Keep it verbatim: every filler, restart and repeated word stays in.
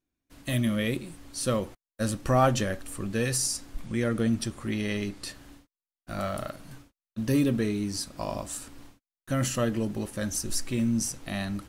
Anyway, so as a project for this, we are going to create uh, a database of Counter-Strike Global Offensive skins and